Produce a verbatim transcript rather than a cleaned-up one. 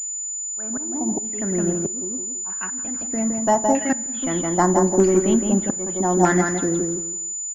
Women in these communities often experience better conditions than those living in traditional monasteries.